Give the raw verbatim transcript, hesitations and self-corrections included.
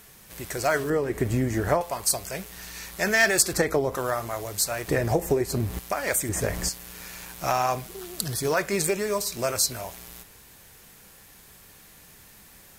because I really could use your help on something, and that is to take a look around my website and hopefully some buy a few things. Um, and if you like these videos, let us know.